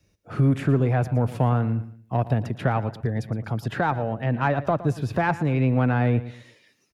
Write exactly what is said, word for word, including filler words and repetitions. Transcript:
who truly has more fun, authentic travel experience when it comes to travel. And I, I thought this was fascinating when I